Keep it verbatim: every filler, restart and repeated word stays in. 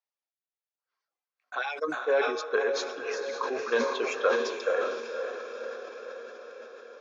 Arenberg ist der östlichste Koblenzer Stadtteil.